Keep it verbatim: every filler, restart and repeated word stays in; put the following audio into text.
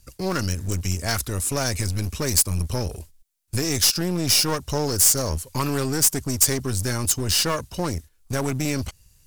ornament would be after a flag has been placed on the pole. The extremely short pole itself unrealistically tapers down to a sharp point that would be impossible